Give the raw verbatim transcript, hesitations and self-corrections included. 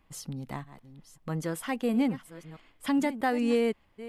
먼저 사계는 상자 따위에